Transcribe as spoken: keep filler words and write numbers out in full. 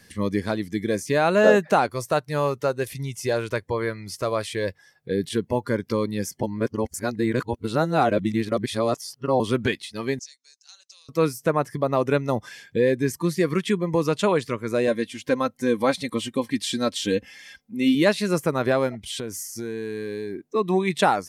Myśmy odjechali w dygresję, ale tak. tak, ostatnio ta definicja, że tak powiem, stała się, że poker to nie może być. No więc jakby, ale to, to jest temat chyba na odrębną dyskusję. Wróciłbym, bo zacząłeś trochę zajawiać już temat właśnie koszykówki trzy na trzy. I ja się zastanawiałem przez no, długi czas,